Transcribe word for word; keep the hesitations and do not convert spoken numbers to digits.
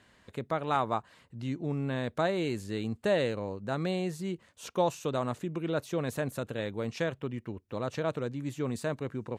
che parlava di un paese intero da mesi scosso da una fibrillazione senza tregua, incerto di tutto, lacerato da divisioni sempre più profonde